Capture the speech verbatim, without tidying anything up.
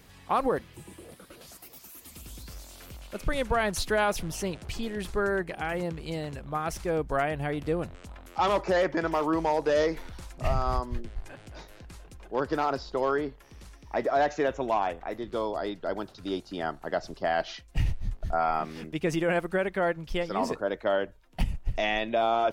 Onward. Let's bring in Brian Strauss from Saint Petersburg. I am in Moscow. Brian, how are you doing? I'm okay. I've been in my room all day, um, working on a story. I, I actually, that's a lie. I did go. I, I went to the A T M. I got some cash. Um, because you don't have a credit card and can't use it. I don't have a credit card. And uh,